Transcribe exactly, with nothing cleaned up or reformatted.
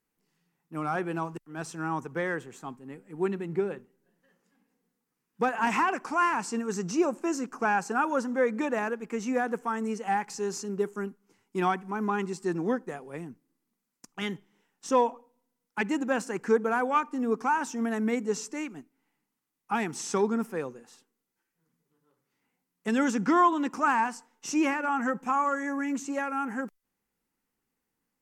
You know, I'd have been out there messing around with the bears or something. It, it wouldn't have been good. But I had a class, and it was a geophysics class, and I wasn't very good at it because you had to find these axes and different, you know, I, my mind just didn't work that way. And, and so I did the best I could, but I walked into a classroom and I made this statement. I am so going to fail this. And there was a girl in the class. She had on her power earrings. She had on her